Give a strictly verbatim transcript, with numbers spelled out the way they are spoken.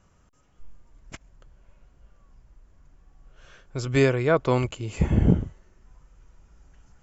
сбер я тонкий